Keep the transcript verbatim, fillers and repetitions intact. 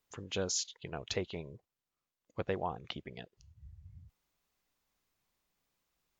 from just, you know, taking what they want and keeping it.